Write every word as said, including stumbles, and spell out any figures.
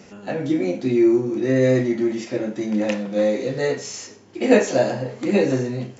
I'm giving it to you then you do this kind of thing behind my back and that's it hurts lah it hurts doesn't it